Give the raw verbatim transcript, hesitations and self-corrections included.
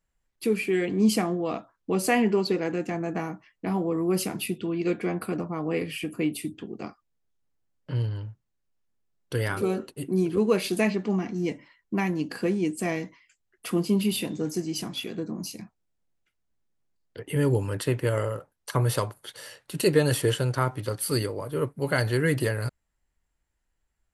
就是你想我我三十多岁来到加拿大，然后我如果想去读一个专科的话，我也是可以去读的。嗯，对呀。说你如果实在是不满意，那你可以再重新去选择自己想学的东西。因为我们这边他们小就这边的学生他比较自由啊，就是我感觉瑞典人